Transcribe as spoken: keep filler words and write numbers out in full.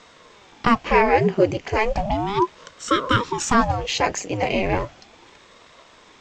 A parent who declined the memo said that he saw no sharks in the area.